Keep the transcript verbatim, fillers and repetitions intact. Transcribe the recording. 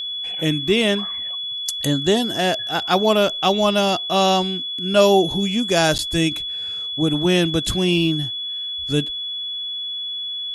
And then, and then uh, I want to, I want to um, know who you guys think would win between the